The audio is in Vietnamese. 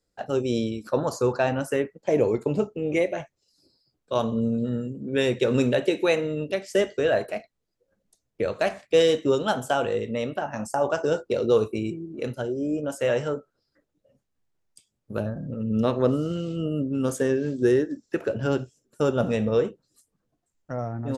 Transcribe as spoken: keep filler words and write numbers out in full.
À, thôi vì có một số cái nó sẽ thay đổi công thức ghép ấy. Còn về kiểu mình đã chơi quen cách xếp với lại cách kiểu cách kê tướng làm sao để ném vào hàng sau các thứ kiểu rồi thì em thấy nó sẽ ấy hơn, và nó vẫn nó sẽ dễ tiếp cận hơn hơn là người mới. Rồi nói